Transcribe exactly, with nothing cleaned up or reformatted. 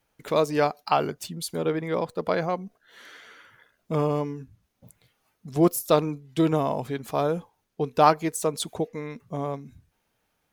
quasi ja alle Teams mehr oder weniger auch dabei haben, ähm, wurde es dann dünner auf jeden Fall. Und da geht es dann zu gucken, ähm,